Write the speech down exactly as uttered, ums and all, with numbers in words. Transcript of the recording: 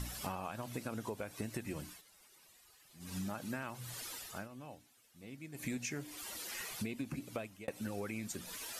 Uh, I don't think I'm going to go back to interviewing. Not now. I don't know. Maybe in the future. Maybe if I get an audience of